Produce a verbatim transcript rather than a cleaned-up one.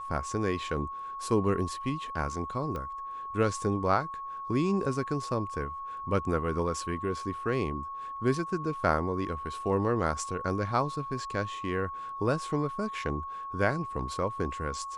fascination, sober in speech as in conduct, dressed in black, lean as a consumptive, but nevertheless vigorously framed, visited the family of his former master and the house of his cashier less from affection than from self-interest.